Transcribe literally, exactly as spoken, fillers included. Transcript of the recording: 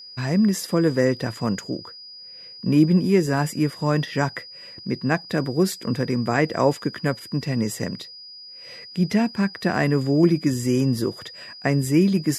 geheimnisvolle Welt davontrug. Neben ihr saß ihr Freund Jacques mit nackter Brust unter dem weit aufgeknöpften Tennishemd. Gita packte eine wohlige Sehnsucht, ein seliges